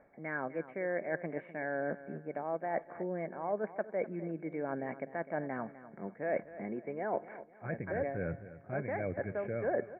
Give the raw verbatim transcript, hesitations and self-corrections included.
Now, get your air conditioner, you get all that coolant, all the stuff that you need to do on that. Get that done now. Okay. Anything else? I think that's it. I think that was a good show. Good.